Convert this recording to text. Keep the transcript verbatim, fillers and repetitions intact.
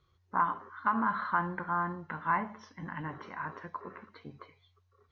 war Ramachandran bereits in einer Theatergruppe tätig.